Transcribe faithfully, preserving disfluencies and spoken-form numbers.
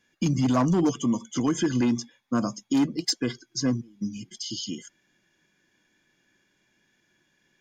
In die landen wordt een octrooi verleend nadat één expert zijn mening heeft gegeven.